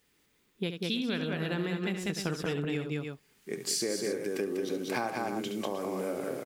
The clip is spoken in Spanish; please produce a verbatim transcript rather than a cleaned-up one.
Y aquí verdaderamente se sorprendió. It said that there was a patent on uh,